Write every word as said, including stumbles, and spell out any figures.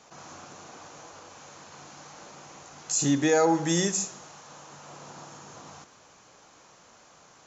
тебя убить